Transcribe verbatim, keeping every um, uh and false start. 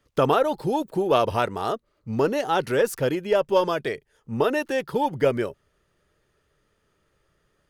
તમારો ખૂબ ખૂબ આભાર, મા! મને આ ડ્રેસ ખરીદી આપવા માટે. મને તે ખૂબ ગમ્યો.